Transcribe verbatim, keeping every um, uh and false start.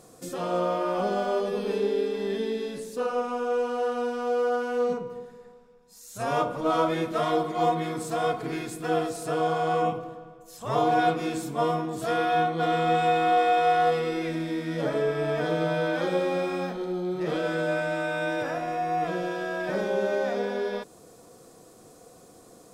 Salvisa, saplavita utlomilsa Kristesa, ცხოვრებისმომ მზელე.